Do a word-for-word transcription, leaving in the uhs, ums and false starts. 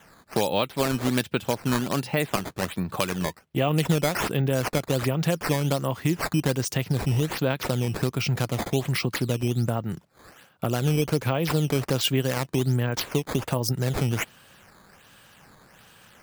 Vor Ort wollen sie mit Betroffenen und Helfern sprechen, Colin Muck. Ja, und nicht nur das. In der Stadt Gaziantep sollen dann auch Hilfsgüter des Technischen Hilfswerks an den türkischen Katastrophenschutz übergeben werden. Allein in der Türkei sind durch das schwere Erdbeben mehr als vierzigtausend Menschen gestorben.